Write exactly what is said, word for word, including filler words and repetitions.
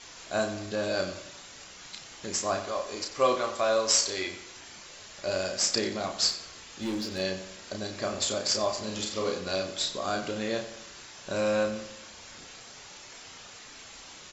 and um, it's like got its program files, Steam, uh, Steam apps, username, and then Counter-Strike source, and then just throw it in there, which is what I've done here. Um,